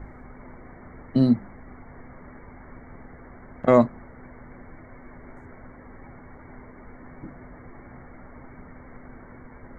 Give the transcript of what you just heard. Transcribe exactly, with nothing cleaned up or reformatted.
امم. اه.